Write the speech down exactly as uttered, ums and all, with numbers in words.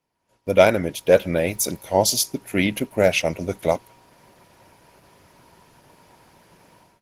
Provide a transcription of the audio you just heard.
The dynamite detonates and causes the tree to crash onto the club.